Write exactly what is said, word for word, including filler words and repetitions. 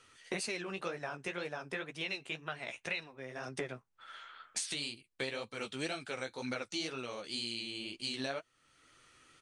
Es el único delantero delantero que tienen que es más extremo que delantero. Sí, pero, pero tuvieron que reconvertirlo y, y la